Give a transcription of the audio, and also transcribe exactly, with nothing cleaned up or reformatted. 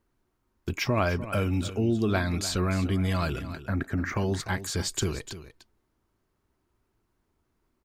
The tribe owns all the land surrounding the island and controls access to it.